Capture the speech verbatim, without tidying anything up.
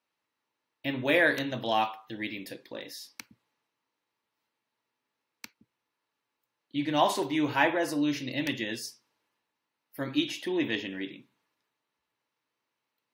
and where in the block the reading took place. You can also view high-resolution images from each TuliVision reading.